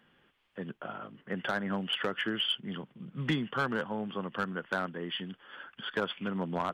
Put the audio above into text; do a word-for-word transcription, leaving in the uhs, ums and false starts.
in, um, in tiny home structures, you know, being permanent homes on a permanent foundation, discussed minimum lot